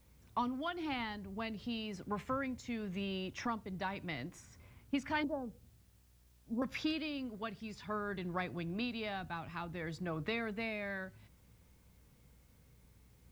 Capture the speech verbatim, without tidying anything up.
On one hand, when he's referring to the Trump indictments, he's kind of repeating what he's heard in right-wing media about how there's no there there.